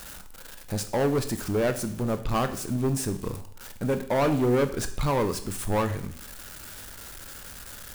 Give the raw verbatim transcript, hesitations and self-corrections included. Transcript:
has always declared that Bonaparte is invincible, and that all Europe is powerless before him.